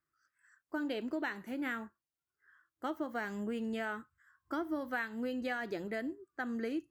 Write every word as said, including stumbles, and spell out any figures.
Quan điểm của bạn thế nào? Có vô vàn nguyên do, có vô vàn nguyên do dẫn đến tâm lý